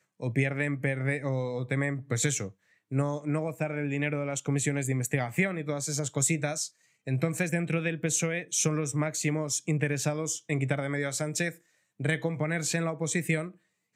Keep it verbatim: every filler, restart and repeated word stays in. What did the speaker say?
o pierden perder, o temen, pues eso, no, no gozar del dinero de las comisiones de investigación y todas esas cositas. Entonces, dentro del P S O E son los máximos interesados en quitar de medio a Sánchez, recomponerse en la oposición